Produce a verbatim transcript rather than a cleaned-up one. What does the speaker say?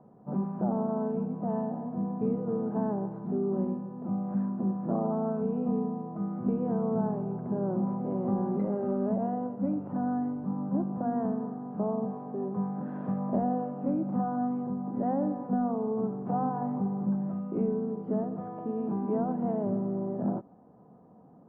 I'm sorry that you have to wait. I'm sorry you feel like a failure every time the plan falls through. Every time there's no reply, you just keep your head up.